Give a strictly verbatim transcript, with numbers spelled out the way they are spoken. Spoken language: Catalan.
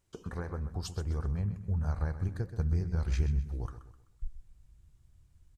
reben posteriorment una rèplica també d'argent pur.